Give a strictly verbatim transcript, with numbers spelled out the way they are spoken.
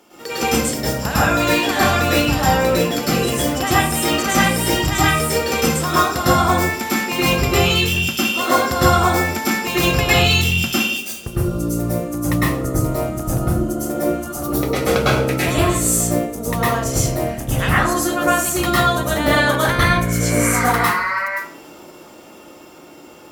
Hurry, hurry, hurry, please. Taxi, taxi, taxi, please. Honk, honk, beep, beep. Honk, honk, beep, beep. Guess what? Cows are crossing over now. We're out to stop.